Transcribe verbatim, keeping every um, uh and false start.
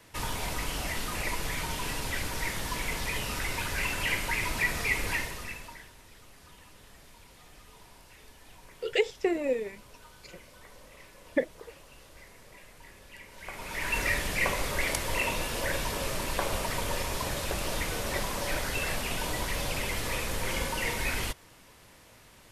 Richtig.